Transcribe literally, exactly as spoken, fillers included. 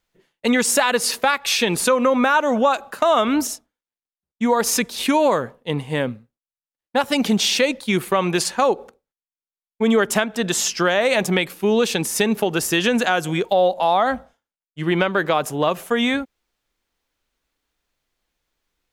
and your satisfaction. So no matter what comes, you are secure in him. Nothing can shake you from this hope. When you are tempted to stray and to make foolish and sinful decisions, as we all are, you remember God's love for you,